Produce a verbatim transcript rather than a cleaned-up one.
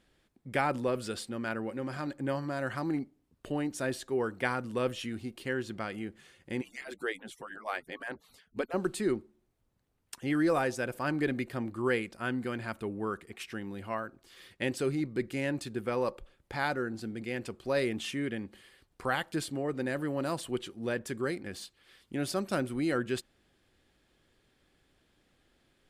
God loves us no matter what. No matter how, no matter how many points I score, God loves you. He cares about you, and he has greatness for your life. Amen. But number two, he realized that if I'm going to become great, I'm going to have to work extremely hard. And so he began to develop patterns and began to play and shoot and practice more than everyone else, which led to greatness. You know, sometimes we are just